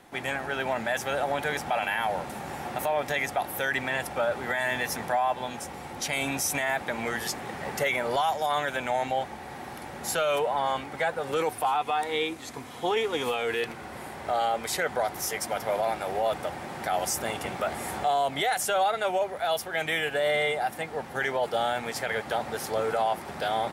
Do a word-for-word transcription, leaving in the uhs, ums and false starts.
We didn't really want to mess with it. It only took us about an hour. I thought it would take us about thirty minutes, but we ran into some problems. Chains snapped, and we were just taking a lot longer than normal. So um, we got the little five by eight just completely loaded. Um, we should have brought the six by twelve. I don't know what the fuck I was thinking, but um, yeah. So I don't know what else we're gonna do today. I think we're pretty well done. We just gotta go dump this load off the dump.